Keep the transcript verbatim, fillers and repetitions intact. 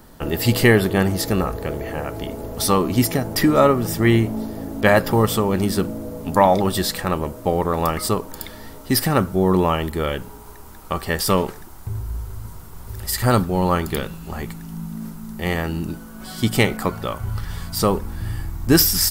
If he carries a gun, he's not gonna be happy. So he's got two out of the three. Bad torso, and he's a brawl, which is kind of a borderline. So he's kind of borderline good. Okay, so he's kind of borderline good, like, and he can't cook though. So this is